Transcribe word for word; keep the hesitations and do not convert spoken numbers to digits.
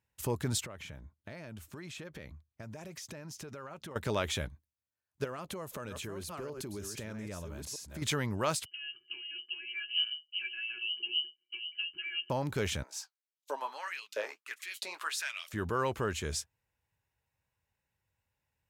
full construction, and free shipping, and that extends to their outdoor collection. Their outdoor furniture is built to withstand the elements, featuring rust foam cushions. For Memorial Day, get fifteen percent off your Burrow purchase